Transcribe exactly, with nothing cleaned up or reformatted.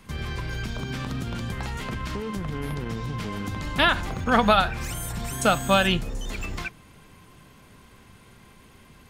Ah, robot. What's up, buddy?